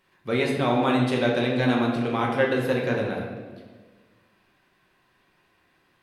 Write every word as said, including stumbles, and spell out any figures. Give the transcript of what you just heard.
వైఎస్ను అవమానించేలా తెలంగాణ మంత్రులు మాట్లాడడం సరికాదన్నారు.